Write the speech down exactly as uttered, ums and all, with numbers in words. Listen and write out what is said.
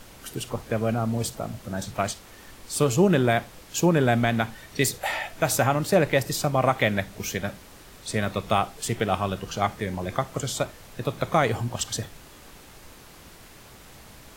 yksityiskohtia voi enää muistaa, mutta näin se taisi se on suunnilleen, suunnilleen mennä. Siis tässähän on selkeästi sama rakenne kuin siinä, siinä tota, Sipilän hallituksen aktiivimalli kakkosessa. Ja totta kai on, koska se